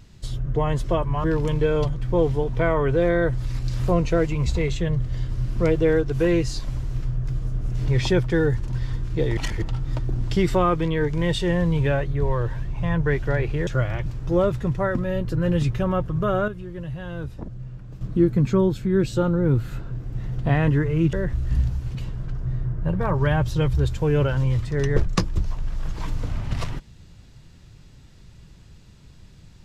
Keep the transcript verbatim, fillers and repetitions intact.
Blind spot monitor, rear window, twelve volt power there, phone charging station right there at the base, your shifter, you got your key fob in your ignition, you got your handbrake right here, track, glove compartment, and then as you come up above, you're going to have your controls for your sunroof and your A C. That about wraps it up for this Toyota on the interior.